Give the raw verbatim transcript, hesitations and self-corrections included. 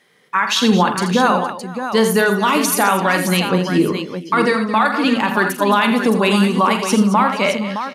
actually want to go? Does their lifestyle resonate with you? Are their marketing efforts aligned with the way you like to market?